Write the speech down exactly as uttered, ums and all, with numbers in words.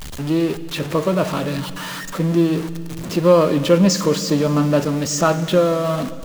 c'è poco da fare, quindi tipo i giorni scorsi gli ho mandato un messaggio